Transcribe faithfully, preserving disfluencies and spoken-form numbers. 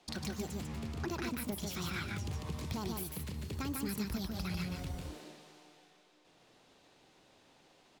Strukturiert und hat abends wirklich Feierabend. Planix, dein smarter Projektplaner.